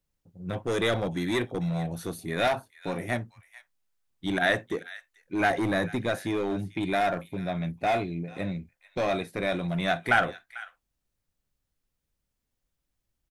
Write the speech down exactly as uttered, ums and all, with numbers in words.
No podríamos vivir como sociedad, por ejemplo. Y la, eti- la, y la ética ha sido un pilar fundamental en toda la historia de la humanidad. Claro,